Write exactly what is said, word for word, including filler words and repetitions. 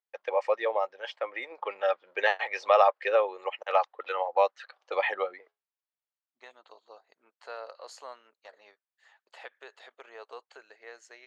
كانت تبقى فاضية وما عندناش تمرين، كنا بنحجز ملعب كده ونروح نلعب كلنا مع بعض، كانت بتبقى حلوة أوي. جامد والله. أنت أصلًا يعني بتحب تحب الرياضات اللي هي زي